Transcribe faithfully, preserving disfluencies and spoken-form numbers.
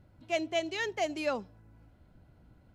Que entendió, entendió.